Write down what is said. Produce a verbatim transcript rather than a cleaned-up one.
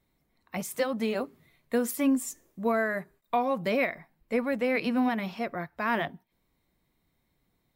I still do. Those things were all there. They were there even when I hit rock bottom.